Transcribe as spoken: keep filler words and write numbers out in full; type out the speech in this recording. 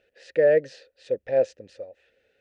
Skaggs surpassed himself.